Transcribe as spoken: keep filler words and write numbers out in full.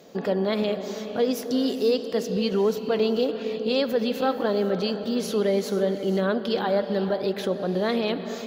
करना है और इसकी एक तस्बीह रोज़ पढ़ेंगे। ये वजीफ़ा कुरान मजीद की सूरह सूरह इनाम की आयत नंबर एक सौ पंद्रह है।